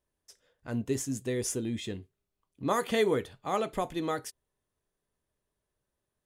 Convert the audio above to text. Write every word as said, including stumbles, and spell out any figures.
and this is their solution. Mark Hayward, Arla Property Marks.